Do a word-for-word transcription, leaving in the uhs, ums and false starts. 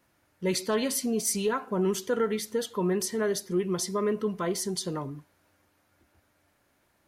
La història s'inicia quan uns terroristes comencen a destruir massivament un país sense nom.